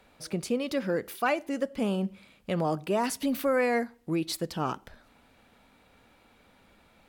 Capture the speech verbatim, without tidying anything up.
Continue to hurt, fight through the pain, and while gasping for air, reach the top.